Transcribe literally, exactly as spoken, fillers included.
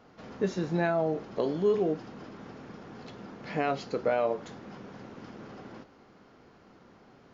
This is now a little past about